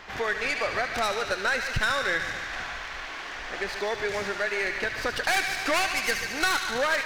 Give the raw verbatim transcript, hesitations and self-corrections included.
For a knee, but Reptile with a nice counter. I guess Scorpion wasn't ready to get such a... And Scorpion just knocked right